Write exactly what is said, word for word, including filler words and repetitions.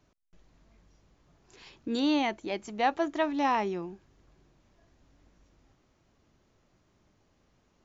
нет я тебя поздравляю